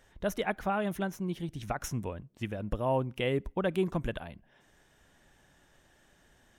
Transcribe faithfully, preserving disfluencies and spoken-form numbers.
dass die Aquarienpflanzen nicht richtig wachsen wollen. Sie werden braun, gelb oder gehen komplett ein.